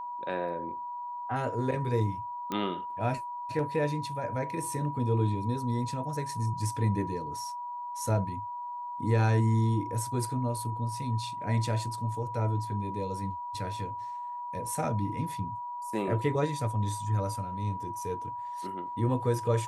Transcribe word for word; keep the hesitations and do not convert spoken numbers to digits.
É, Ah, lembrei. hum, Eu acho que é o que a gente vai, vai crescendo com ideologias mesmo e a gente não consegue se des- desprender delas, sabe? E aí, essas coisas que no nosso subconsciente, a gente acha desconfortável desprender delas, a gente acha, é, sabe? Enfim. É sim. porque igual a gente tá falando disso de relacionamento, etcétera. Uhum. E uma coisa que eu acho